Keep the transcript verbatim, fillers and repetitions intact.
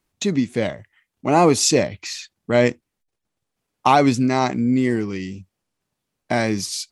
to be fair, when I was six, right, I was not nearly as